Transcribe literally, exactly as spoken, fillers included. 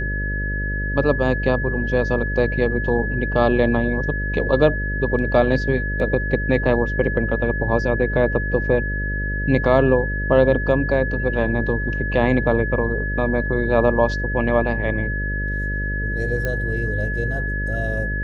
मतलब मैं क्या बोलूँ, मुझे ऐसा लगता है कि अभी तो निकाल लेना ही, मतलब कि अगर देखो निकालने से भी अगर कितने का है वो उस पर डिपेंड करता है। अगर बहुत ज़्यादा का है तब तो फिर निकाल लो, और अगर कम का है तो फिर रहने दो, क्योंकि क्या ही निकाले करोगे, उतना में कोई ज़्यादा लॉस तो होने वाला है नहीं। तो मेरे साथ वही हो रहा है कि ना,